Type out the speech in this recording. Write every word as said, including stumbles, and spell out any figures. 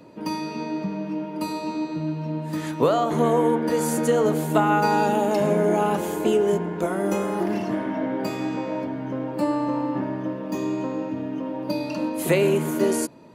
Well, hope is still a fire, I feel it burn. Faith is